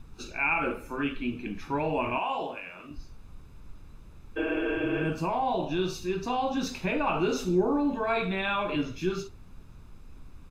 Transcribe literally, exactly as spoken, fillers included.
It's out of freaking control on all ends. And it's all just, it's all just chaos. This world right now is just